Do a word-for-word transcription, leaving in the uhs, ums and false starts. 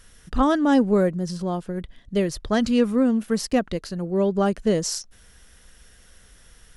Upon my word, Missus Lawford, there's plenty of room for skeptics in a world like this.